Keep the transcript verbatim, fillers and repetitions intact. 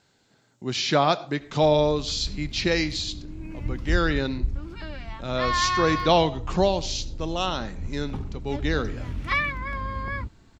was shot because he chased a Bulgarian uh, stray dog across the line into Bulgaria.